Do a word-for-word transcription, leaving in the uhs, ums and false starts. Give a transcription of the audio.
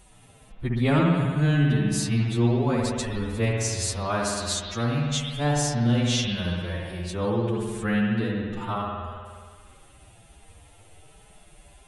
But young Herndon seems always to have exercised a strange fascination over his older friend and partner.